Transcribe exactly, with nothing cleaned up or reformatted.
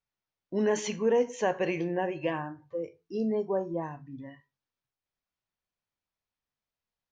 Una sicurezza per il navigante ineguagliabile.